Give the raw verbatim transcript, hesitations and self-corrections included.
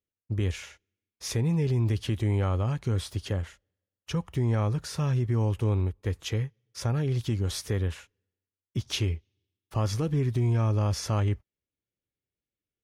bir. Senin elindeki dünyalığa göz diker. Çok dünyalık sahibi olduğun müddetçe sana ilgi gösterir. iki. Fazla bir dünyalığa sahip